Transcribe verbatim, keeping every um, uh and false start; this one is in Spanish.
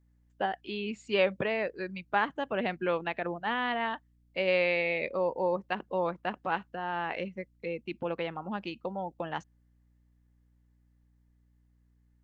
pasta y siempre eh, mi pasta, por ejemplo, una carbonara eh, o, o estas o estas pastas este, eh, tipo lo que llamamos aquí como con las